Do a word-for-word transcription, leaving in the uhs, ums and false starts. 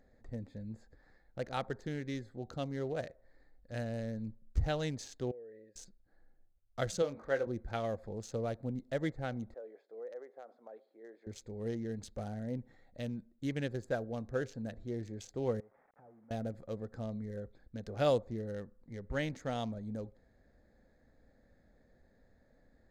tensions, like opportunities will come your way. And telling stories are so incredibly powerful. So like when you, every time you tell your story, every time somebody hears your story, you're inspiring. And even if it's that one person that hears your story, how you might have overcome your mental health, your your brain trauma, you know,